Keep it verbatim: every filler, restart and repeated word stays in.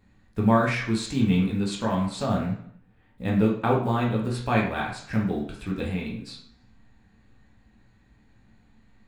The marsh was steaming in the strong sun, and the outline of the spyglass trembled through the haze.